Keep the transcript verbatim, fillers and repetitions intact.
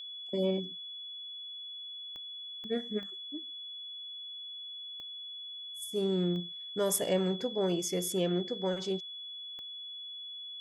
É. Uhum. Sim. Nossa, é muito bom isso. E assim, é muito bom a gente